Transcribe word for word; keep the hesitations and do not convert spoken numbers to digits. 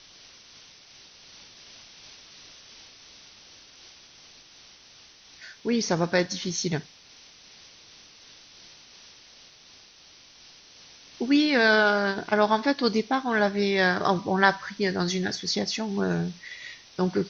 Oui, ça va pas être difficile. Oui, euh, alors en fait au départ on l'avait, euh, on on l'a pris dans une association euh, donc